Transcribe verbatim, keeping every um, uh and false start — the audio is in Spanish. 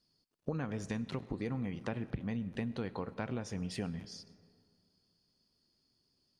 Una vez dentro pudieron evitar el primer intento de cortar las emisiones.